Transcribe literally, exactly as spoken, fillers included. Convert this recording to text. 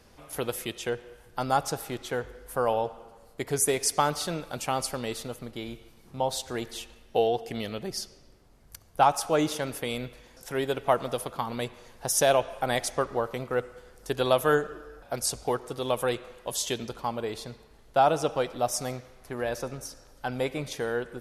for the future, and that's a future for all, because the expansion and transformation of Magee must reach all communities. That's why Sinn Féin, through the Department of Economy, has set up an expert working group to deliver and support the delivery of student accommodation. That is about listening to residents and making sure that